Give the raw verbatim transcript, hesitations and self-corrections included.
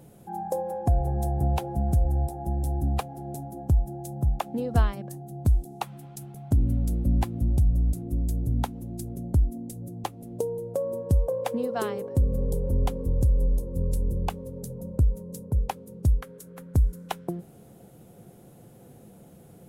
New vibe. New vibe.